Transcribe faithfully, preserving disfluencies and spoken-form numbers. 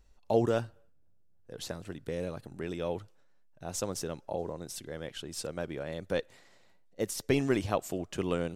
older. That sounds really bad, like I'm really old. Uh, someone said I'm old on Instagram, actually, so maybe I am. But it's been really helpful to learn